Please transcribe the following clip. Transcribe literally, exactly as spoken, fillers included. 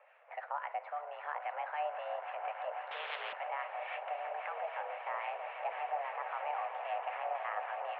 คือเขาอาจจะช่วงนี้เขาอาจจะไม่ค่อยดีเศรษฐกิจที่ทำไมก็ได้แกยังไม่ต้องไปสนใจอยากให้เวลาถ้าเขาไม่โอเคแกให้เวลาเขานิด